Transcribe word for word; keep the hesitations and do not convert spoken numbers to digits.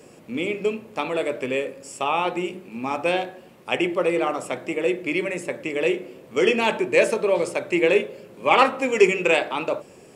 மீண்டும் தமிழகத்திலே சாதி மத அடிப்படையிலான சக்திகளை, பிரிவினை சக்திகளை, வெளிநாட்டு தேச துரோக சக்திகளை வளர்த்து விடுகின்ற அந்த